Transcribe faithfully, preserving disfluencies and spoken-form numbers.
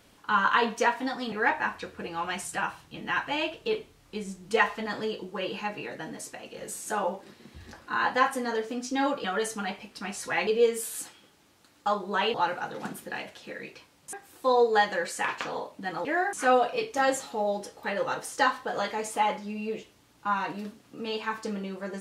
Uh, I definitely knew up after putting all my stuff in that bag. It is definitely way heavier than this bag is. So uh, that's another thing to note. Notice when I picked my swag, it is a light, a lot of other ones that I've carried. Full leather satchel than a liter. So it does hold quite a lot of stuff, but like I said, you use, uh, you may have to maneuver the